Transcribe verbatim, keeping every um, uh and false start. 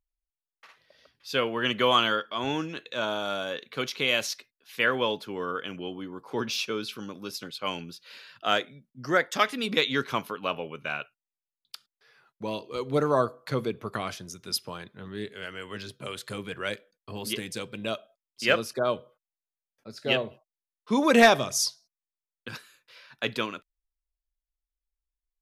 So we're going to go on our own uh, Coach K-esque farewell tour, and will we record shows from listeners' homes? Uh, Greg, talk to me about your comfort level with that. Well, what are our COVID precautions at this point? I mean, I mean we're just post-COVID, right? The whole state's yep. opened up. So yep. let's go. Let's go. Yep. Who would have us? I don't know.